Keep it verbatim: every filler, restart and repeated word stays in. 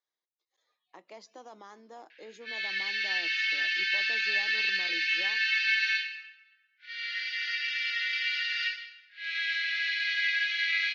Aquesta demanda és una demanda extra i pot ajudar a normalitzar